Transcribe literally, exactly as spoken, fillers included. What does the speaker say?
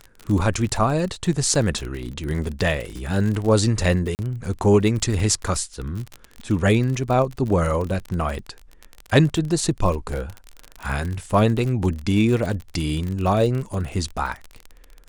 who had retired to the cemetery during the day and was intending, according to his custom, to range about the world at night, entered the sepulchre, and finding Buddir ad-Deen lying on his back,